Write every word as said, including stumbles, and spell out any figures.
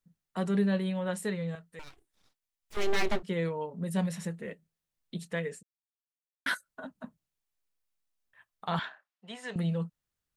アドレナリンを出せるようになって、体内時計を目覚めさせていきたいです。あ、リズムに乗っ